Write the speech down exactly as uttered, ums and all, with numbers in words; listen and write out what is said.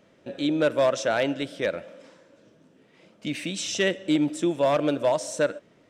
immer wahrscheinlicher. Die Fische im zu warmen Wasser